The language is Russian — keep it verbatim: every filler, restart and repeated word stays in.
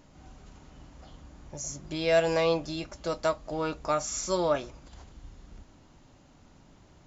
сбер найди кто такой косой